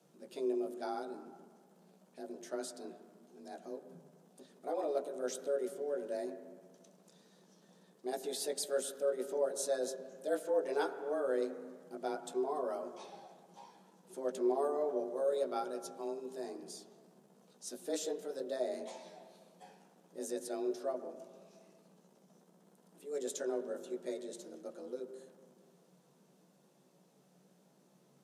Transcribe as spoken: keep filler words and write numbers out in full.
the kingdom of God and having trust in, in that hope. But I want to look at verse thirty-four today. Matthew six, verse thirty-four, it says, "Therefore do not worry about tomorrow, for tomorrow will worry about its own things. Sufficient for the day is its own trouble." If you would just turn over a few pages to the book of Luke.